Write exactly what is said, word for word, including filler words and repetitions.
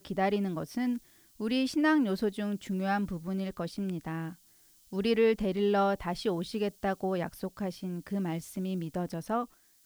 기다리는 것은 우리 신앙 요소 중 중요한 부분일 것입니다. 우리를 데리러 다시 오시겠다고 약속하신 그 말씀이 믿어져서